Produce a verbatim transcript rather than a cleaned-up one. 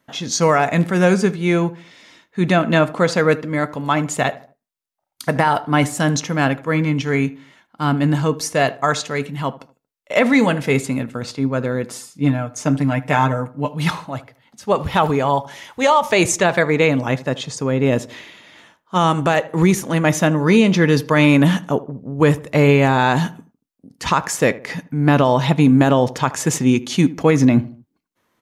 Zora. And for those of you who don't know, of course, I wrote The Miracle Mindset about my son's traumatic brain injury um, in the hopes that our story can help everyone facing adversity, whether it's, you know, something like that or what we all like. It's what how we all we all face stuff every day in life. That's just the way it is. Um, but recently, my son re-injured his brain with a uh, toxic metal, heavy metal toxicity, acute poisoning.